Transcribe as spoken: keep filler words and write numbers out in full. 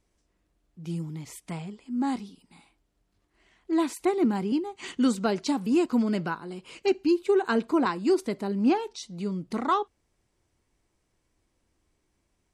di une stele marine. La stele marine lo sbalcià via come une bale e picciul al colaio stet al miec di un troppo